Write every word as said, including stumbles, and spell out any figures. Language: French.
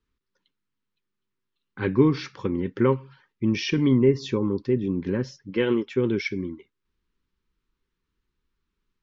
À gauche premier plan, une cheminée surmontée d'une glace, garniture de cheminée.